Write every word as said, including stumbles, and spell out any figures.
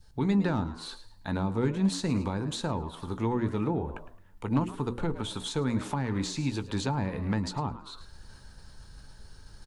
Women dance, and our virgins sing by themselves for the glory of the Lord, but not for the purpose of sowing fiery seeds of desire in men's hearts.